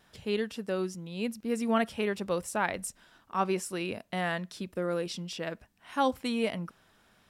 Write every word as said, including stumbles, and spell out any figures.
cater to those needs, because you want to cater to both sides, obviously, and keep the relationship healthy and